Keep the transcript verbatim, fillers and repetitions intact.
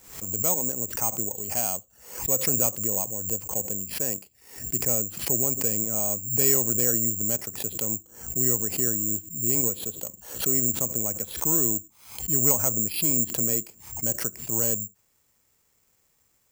development, let's copy what we have. Well, that turns out to be a lot more difficult than you think, because for one thing, uh, they over there use the metric system, we over here use the English system. So even something like a screw, you know, we don't have the machines to make metric thread